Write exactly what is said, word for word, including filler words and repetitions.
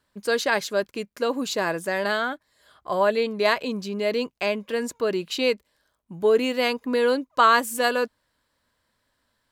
आमचो शाश्वत कितलो हुशार जाणा, ऑल इंडिया इंजिनियरिंग एंट्रॅन्स परिक्षेंत बरी रँक मेळोवन पास जालो.